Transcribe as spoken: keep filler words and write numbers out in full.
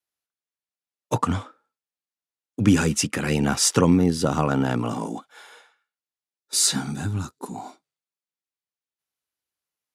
Okno. Ubíhající krajina, stromy zahalené mlhou. Jsem ve vlaku.